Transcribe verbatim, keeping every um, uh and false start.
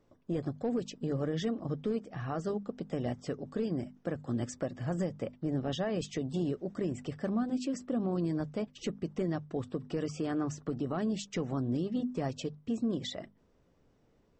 Янукович і його режим готують газову капітуляцію України, переконує експерт газети. Він вважає, що дії українських керманичів спрямовані на те, щоб піти на поступки росіянам в сподіванні, що вони віддячать пізніше.